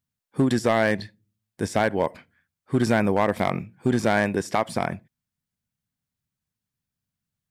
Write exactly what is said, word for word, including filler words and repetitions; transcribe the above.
Who designed the sidewalk? Who designed the water fountain? Who designed the stop sign?